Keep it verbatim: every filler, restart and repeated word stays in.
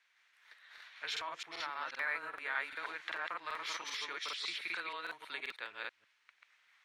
Es va oposar a la Guerra de Rià i veu entrar en la resolució pacífica del conflicte.